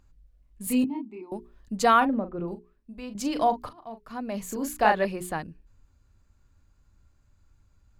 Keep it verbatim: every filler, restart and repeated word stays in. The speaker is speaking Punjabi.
ਜ਼ੀਨਤ ਦਿਓ ਜਾਣ ਮਗਰੋਂ ਬੇਜੀ ਔਖਾ ਔਖਾ ਮਹਿਸੂਸ ਕਰ ਰਹੇ ਸਨ.